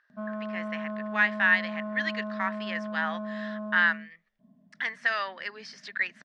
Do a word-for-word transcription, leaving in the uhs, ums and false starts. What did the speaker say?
because they had good Wi-Fi. They had really good coffee as well. Um, and so it was just a great